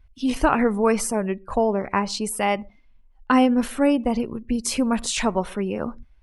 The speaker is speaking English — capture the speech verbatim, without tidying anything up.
He thought her voice sounded colder as she said, "I am afraid that it would be too much trouble for you.